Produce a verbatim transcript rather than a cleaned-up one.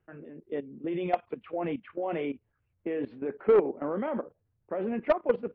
in, in leading up to twenty twenty is the coup. And remember, President Trump was the